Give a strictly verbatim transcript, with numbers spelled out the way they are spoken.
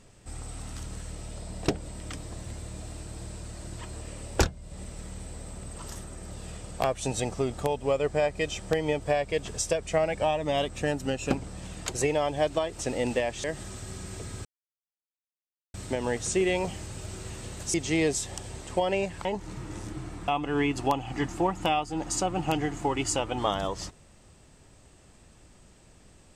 Options include cold weather package, premium package, Steptronic automatic transmission, xenon headlights, and in-dash air. Memory seating. C G is twenty. Odometer reads one hundred four thousand seven hundred forty-seven miles.